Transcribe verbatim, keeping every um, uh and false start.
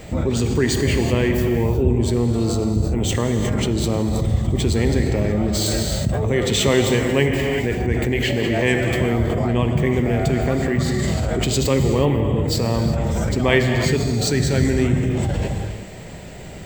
which is a pretty special day for all New Zealanders and, and Australians, which is um, which is Anzac Day, and it's, I think it just shows that link, that, that connection that we have between the United Kingdom and our two countries, which is just overwhelming. It's um, it's amazing to sit and see so many